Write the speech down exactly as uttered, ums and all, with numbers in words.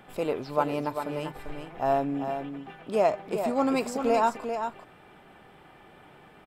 feel it was runny enough for me. Um, yeah, if you want to mix the glitter,